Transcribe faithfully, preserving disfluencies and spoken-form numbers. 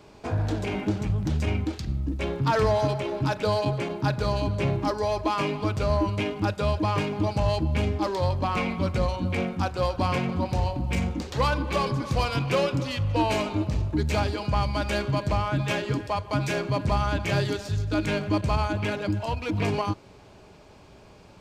A rub, a dub, a dub, a rub and go down, a dub and come up, a rub and go down, a dub and come up. Run come for fun and don't eat born, because your mama never born ya, your papa never born ya, your sister never born ya, them ugly come on.